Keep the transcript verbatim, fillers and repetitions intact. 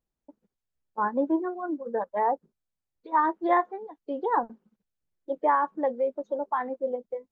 पानी पीना कौन भूल जाता है यार। प्यास व्यास नहीं लगती क्या? ये प्यास लग गई तो चलो पानी पी लेते हैं।